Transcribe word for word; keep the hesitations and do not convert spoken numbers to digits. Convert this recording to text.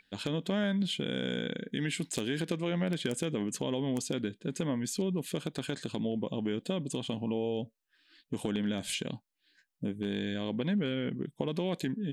לכן הוא טוען שאם מישהו צריך את הדברים האלה שיעשה את זה בצורה לא ממוסדת, עצם המיסוד הופך את החטא לחמור הרבה יותר בצורה שאנחנו לא יכולים לאפשר. והרבנים בכל הדורות